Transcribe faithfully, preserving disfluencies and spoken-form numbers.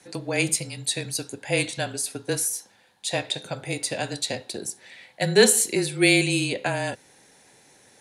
the weighting in terms of the page numbers for this chapter compared to other chapters. And this is really uh,